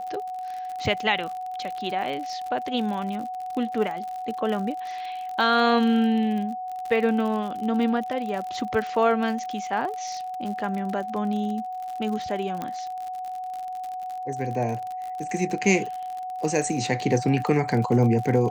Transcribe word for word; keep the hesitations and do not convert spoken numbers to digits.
¿cierto? O sea, claro, Shakira es patrimonio cultural de Colombia. Am, pero no, no me mataría su performance quizás. En cambio, en Bad Bunny me gustaría más. Es verdad. Es que siento que, o sea, sí, Shakira es un icono acá en Colombia, pero